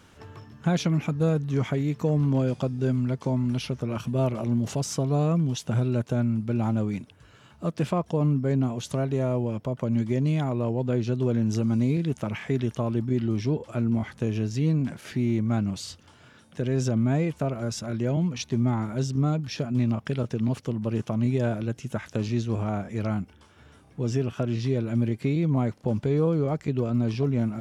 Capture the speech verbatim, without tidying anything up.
هاشم الحداد يحييكم ويقدم لكم نشرة الأخبار المفصلة مستهلة بالعناوين. اتفاق بين أستراليا وبابا نيوغيني على وضع جدول زمني لترحيل طالبي اللجوء المحتجزين في مانوس. تيريزا ماي ترأس اليوم اجتماع أزمة بشأن ناقلة النفط البريطانية التي تحتجزها إيران. وزير الخارجية الأمريكي مايك بومبيو يؤكد أن جوليان